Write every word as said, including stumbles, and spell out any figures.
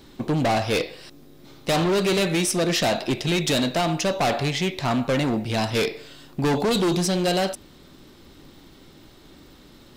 कुटुंब आहे. त्यामुळे गेल्या वीस वर्षात इथली जनता आमच्या पाठीशी ठामपणे उभी आहे. गोकुळ दूध संघाला